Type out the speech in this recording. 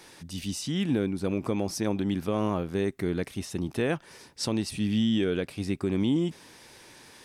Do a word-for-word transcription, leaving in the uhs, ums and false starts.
difficile. Nous avons commencé en deux mille vingt avec la crise sanitaire. S'en est suivie la crise économique.